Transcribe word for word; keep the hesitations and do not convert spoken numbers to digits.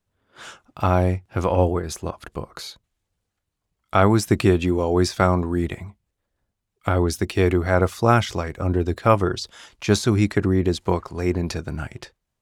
I have always loved books. I was the kid you always found reading. I was the kid who had a flashlight under the covers just so he could read his book late into the night.